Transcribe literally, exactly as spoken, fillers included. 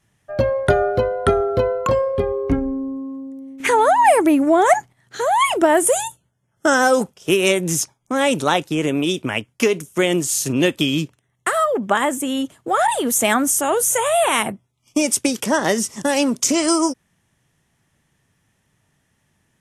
Hello, everyone. Hi, Buzzy. Oh, kids, I'd like you to meet my good friend Snooky. Oh, Buzzy, why do you sound so sad? It's because I'm too...